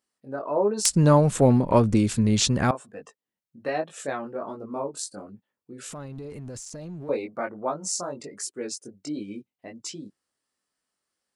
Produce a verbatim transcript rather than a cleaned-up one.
The oldest known form of the Phoenician alphabet, that found on the milestone, we find it in the same way but one sign to express the D and T.